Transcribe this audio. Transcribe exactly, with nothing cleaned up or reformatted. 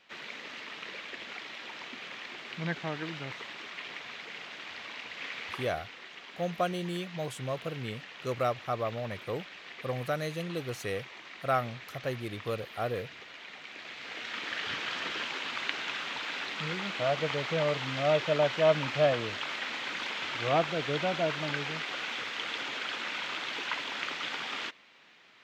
मैंने खा के भी दस या कम्पानिनि मावसुमाफोरनि गोब्राब हाबा मावनायखौ रंजानायजों लोगोसे रां खाथायगिरिफोर आरो खा के देखें और माशाल्लाह क्या मीठा है ये बहुत देता था अपना मुझे